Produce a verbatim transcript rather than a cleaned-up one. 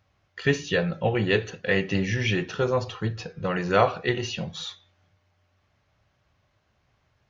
Christiane Henriette a été jugée très instruite dans les arts et les sciences.